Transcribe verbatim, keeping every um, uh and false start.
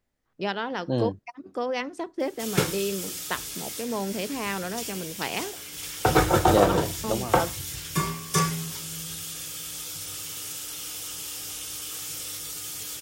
Do đó là cố Ừm. gắng cố gắng sắp xếp để mình đi một tập một cái môn thể thao nào đó cho mình khỏe. Dạ, đúng Hông rồi. thật